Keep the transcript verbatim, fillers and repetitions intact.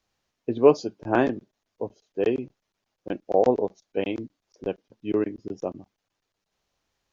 It was a time of day when all of Spain slept during the summer.